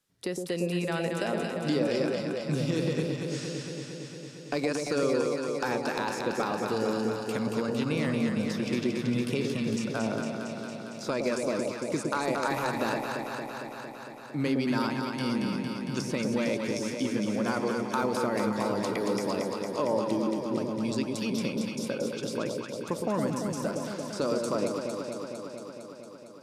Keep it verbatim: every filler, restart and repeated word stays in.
just a need on its own. Yeah, yeah. I guess so. I have to ask about the chemical engineering and strategic communications. Uh, so I guess like because I I had that maybe not in the same way, because even when I was I was starting in college, it was like, oh, I'll do like music teaching instead of just like performance and stuff. So it's like